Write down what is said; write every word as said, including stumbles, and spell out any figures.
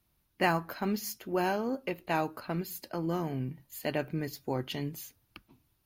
"Thou com'st well if thou com'st alone," said Of Misfortunes.